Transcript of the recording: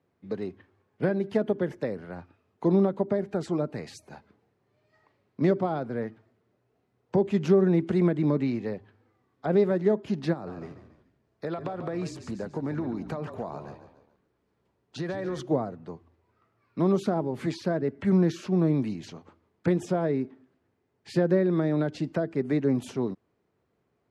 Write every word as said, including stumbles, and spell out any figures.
rannicchiato per terra, con una coperta sulla testa. Mio padre, pochi giorni prima di morire, aveva gli occhi gialli e la barba ispida come lui, tal quale. Girai lo sguardo. Non osavo fissare più nessuno in viso. Pensai, se Adelma è una città che vedo in sogno,